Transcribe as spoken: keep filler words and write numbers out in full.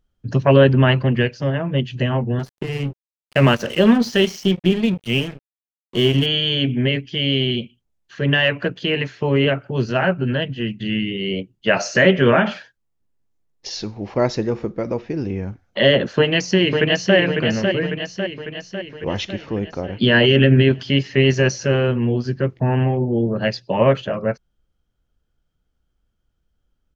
Tu falou aí do Michael Jackson, realmente tem algumas que que é massa. Eu não sei se Billie Jean, ele meio que foi na época que ele foi acusado, né, de, de, de assédio, eu acho. Se foi assédio, foi pedofilia. É, foi nesse, foi nessa época, não foi? Foi nessa aí, foi nessa aí, foi Eu acho nessa que aí, foi foi, nessa cara. aí. E aí ele meio que fez essa música como resposta, algo